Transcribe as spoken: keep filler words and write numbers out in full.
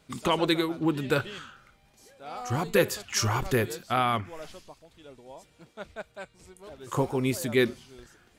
Comment dégâts. Drop that. Drop that. Um, Coco needs to get